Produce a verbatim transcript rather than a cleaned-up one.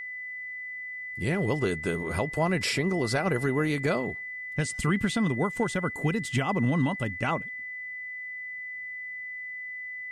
Yeah, well, the, the help wanted shingle is out everywhere you go. Has three percent of the workforce ever quit its job in one month? I doubt it.